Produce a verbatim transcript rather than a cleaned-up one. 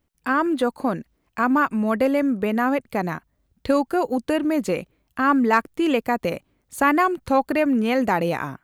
ᱟᱢ ᱡᱚᱠᱷᱚᱱ ᱟᱢᱟᱜ ᱢᱚᱰᱮᱞᱮᱢ ᱵᱮᱱᱟᱣ ᱮᱫ ᱠᱟᱱᱟ, ᱴᱷᱟᱹᱣᱠᱟᱹ ᱩᱛᱟᱹᱨ ᱢᱮ ᱡᱮ ᱟᱢ ᱞᱟᱹᱠᱛᱤ ᱞᱮᱠᱟᱛᱮ ᱥᱟᱱᱟᱢ ᱛᱷᱚᱠ ᱨᱮᱢ ᱧᱮᱞ ᱫᱟᱲᱮᱭᱟᱜᱼᱟ ᱾